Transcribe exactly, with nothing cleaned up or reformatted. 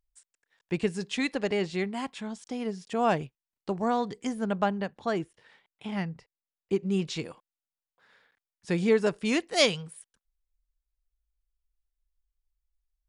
Because the truth of it is, your natural state is joy. The world is an abundant place, and it needs you. So here's a few things